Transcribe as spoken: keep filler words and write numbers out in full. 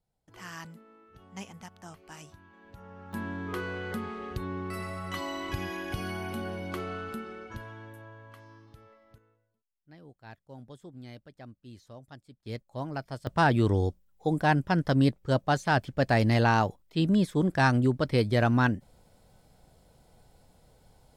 ทานในอันดับต่อไปในโอกาสกองประชุมใหญ่ประจำปีสองพันสิบเจ็ดของรัฐสภายุโรปองค์การพันธมิตรเพื่อประชาธิปไตยในลาวที่มีศูนย์กลางอยู่ประเทศเยอรมัน